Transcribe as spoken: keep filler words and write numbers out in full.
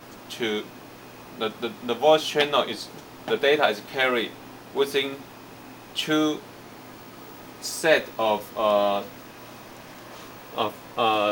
to the, the, the voice channel is the data is carried within two set of uh, of uh,